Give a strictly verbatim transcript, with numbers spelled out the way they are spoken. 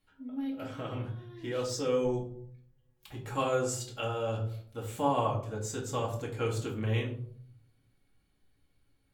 Oh my God. Um, he also he caused uh, the fog that sits off the coast of Maine.